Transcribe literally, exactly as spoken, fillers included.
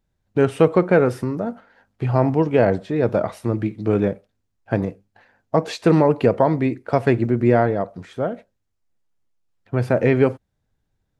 Ve sokak arasında bir hamburgerci ya da aslında bir böyle hani atıştırmalık yapan bir kafe gibi bir yer yapmışlar. Mesela ev